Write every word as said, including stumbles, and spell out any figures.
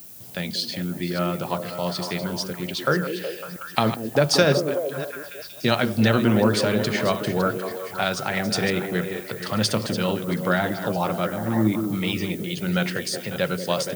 thanks to the uh, the hawkish policy statements that we just heard. Um, that said, you know, I've never been more excited to show up to work as I am today. We have a ton of stuff to build. We bragged a lot about really amazing engagement metrics in Debit Plus.